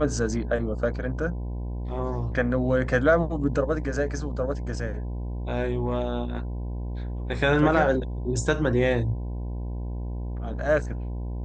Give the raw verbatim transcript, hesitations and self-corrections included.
الزقازيق، ايوه فاكر انت. اه. كان هو كان لعبوا بالضربات الجزاء، كسبوا بضربات الجزاء. ايوه، ده كان الملعب، فاكر. الاستاد مليان. على الاخر.